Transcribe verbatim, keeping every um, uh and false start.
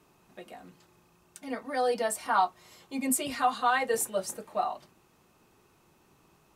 again. And it really does help. You can see how high this lifts the quilt.